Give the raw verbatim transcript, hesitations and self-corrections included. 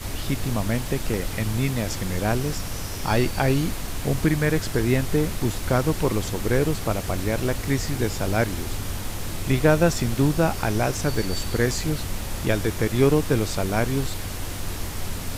legítimamente que, en líneas generales, hay ahí un primer expediente buscado por los obreros para paliar la crisis de salarios, ligada sin duda al alza de los precios y al deterioro de los salarios